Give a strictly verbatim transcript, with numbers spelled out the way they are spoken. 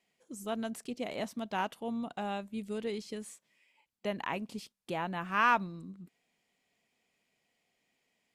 sondern es geht ja erstmal darum, äh, wie würde ich es denn eigentlich gerne haben?